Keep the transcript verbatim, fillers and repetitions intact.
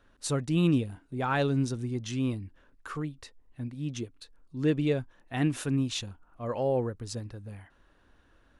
Sardinia, the islands of the Aegean, Crete and Egypt, Libya and Phoenicia are all represented there.